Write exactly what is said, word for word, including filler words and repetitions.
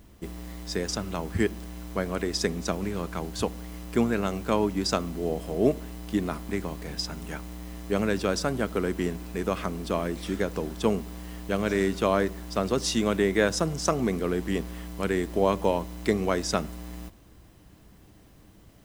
捨身流血，為我哋成就呢個救贖，叫我哋能夠與神和好，建立呢個嘅新約。讓我哋在新約嘅裏邊嚟到行在主嘅道中，讓我哋在神所賜我哋嘅新生命嘅裏邊，我哋過一個敬畏神、